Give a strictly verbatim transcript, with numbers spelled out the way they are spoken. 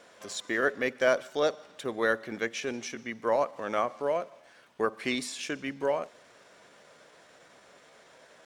the Spirit make that flip to where conviction should be brought or not brought, where peace should be brought?